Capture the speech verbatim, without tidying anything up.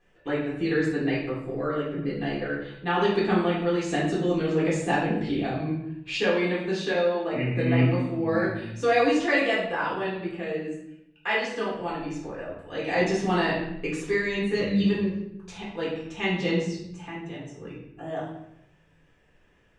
like the theaters the night before, like the midnight, or now they've become like really sensible and there's like a seven p.m. showing of the show like mm-hmm. the night before. So I always try to get that one because I just don't want to be spoiled. Like I just want to experience it, even ta- like tangents, tangentially. Ugh.